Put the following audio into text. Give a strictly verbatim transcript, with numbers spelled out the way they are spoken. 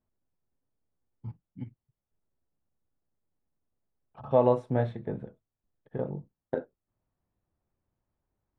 خلاص ماشي كده. يلا.